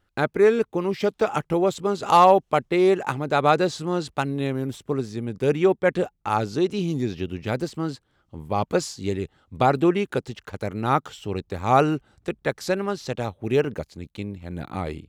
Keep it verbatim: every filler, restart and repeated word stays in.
April کنۄہ شیتھ تہٕ أٹھۄہُ منٛز آو پٹیل احمد آبادس منٛز پننہِ میونسپل ذمہٕ دٲریَو پٮ۪ٹھٕ آزٲدی ہٕنٛدِس جدوجہدس منٛز واپس ییٚلہِ باردولی قحطٕچ خطرناک صورتحال تہٕ ٹیکسن منٛز سٮ۪ٹھاہ ہُرٮ۪ر گژھنہٕ کِنۍ ہٮ۪نہٕ آیہِ۔